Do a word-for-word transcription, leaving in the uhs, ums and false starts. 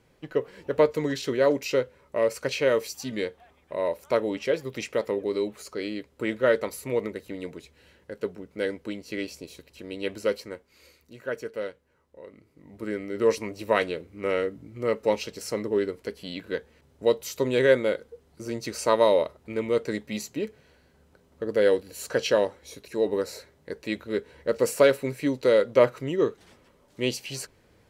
Я потом решил, я лучше э, скачаю в Стиме э, вторую часть две тысячи пятого года выпуска и поиграю там с модом каким-нибудь. Это будет, наверное, поинтереснее. Все-таки мне не обязательно играть это, блин, лежа на диване, на, на планшете с андроидом в такие игры. Вот что меня реально заинтересовало на эмуляторе пи эс пи, когда я вот скачал все-таки образ этой игры, это Siphon Filter Dark Mirror. У меня есть физика.